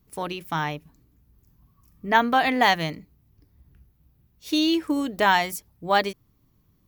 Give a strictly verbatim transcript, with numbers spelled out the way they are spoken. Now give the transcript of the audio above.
forty-five. Number eleven. He who does what is